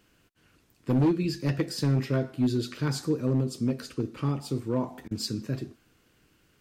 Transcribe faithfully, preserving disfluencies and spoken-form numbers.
The movie's epic soundtrack uses classical elements mixed with parts of rock and synthetic.